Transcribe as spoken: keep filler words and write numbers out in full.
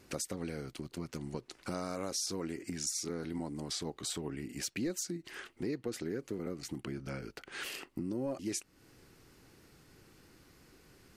оставляют вот в этом вот рассоле из лимонного сока, соли и специй, и после этого радостно поедают. Но есть